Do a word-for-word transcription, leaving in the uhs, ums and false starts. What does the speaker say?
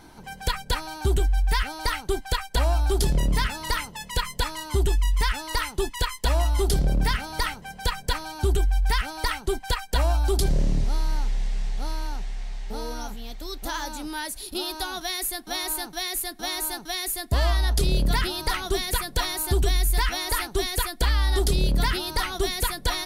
Então vem sentar, vem sentar, vem sentar, vem sentar, vem sentar na pica. Então vem sentar, vem sentar, vem sentar, vem sentar na pica. Então vem sentar.